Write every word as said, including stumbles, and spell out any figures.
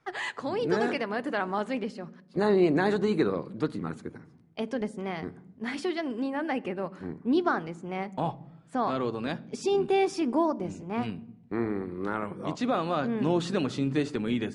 婚姻届で迷ってたらまずいでしょ。ちなみに内緒でいいけどどっちに丸つけたの？えっとですね、うん、内緒じゃになんないけど、うん、にばんですね。あ、そう、なるほどね。心停止後ですね。うん、うんうん、なるほど。いちばんは脳死でも心停止でもいいです